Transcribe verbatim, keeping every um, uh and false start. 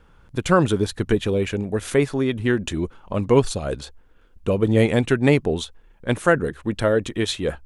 The terms of this capitulation were faithfully adhered to on both sides. D'Aubigné entered Naples, and Frederick retired to Ischia.